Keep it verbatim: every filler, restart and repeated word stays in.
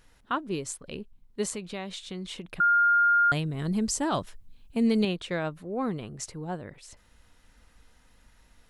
Obviously, the suggestion should come from the layman himself, in the nature of warnings to others.